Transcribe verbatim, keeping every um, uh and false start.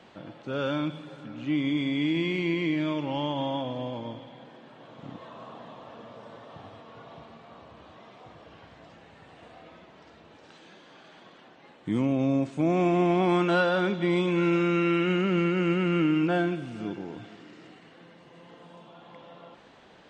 تفجيرا يوفون بالنذر